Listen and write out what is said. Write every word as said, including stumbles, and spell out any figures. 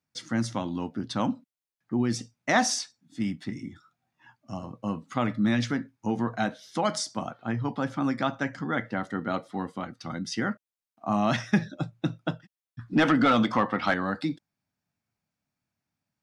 Francois Loputeau, who is S V P uh, of Product Management over at ThoughtSpot. I hope I finally got that correct after about four or five times here. Uh, never good on the corporate hierarchy.